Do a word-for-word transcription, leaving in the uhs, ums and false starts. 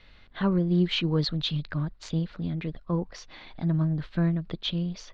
How relieved she was when she had got safely under the oaks and among the fern of the chase.